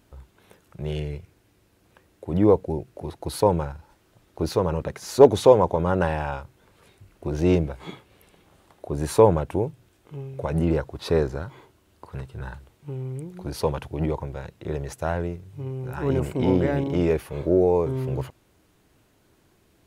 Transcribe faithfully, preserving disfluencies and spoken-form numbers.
ni kujua kusoma kusoma nota. Sio kusoma kwa maana ya kuziimba, kuzisoma tu mm. kwa ajili ya kucheza kwenye kinanda. Mm. Kuzisoma tu kujua kwamba ile mistari mm. hii funguo mm. funguo